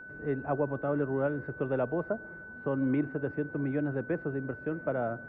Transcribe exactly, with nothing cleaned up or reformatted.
El agua potable rural en el sector de La Poza son mil setecientos millones de pesos de inversión para